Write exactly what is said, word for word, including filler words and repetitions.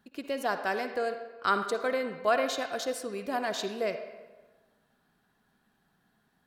कितें जातालें तर आमचे कडेन बरेशे अशे सुविधा नाशिल्ले.